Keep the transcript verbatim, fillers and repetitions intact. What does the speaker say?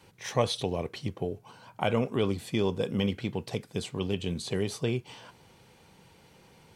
trust a lot of people. I don't really feel that many people take this religion seriously.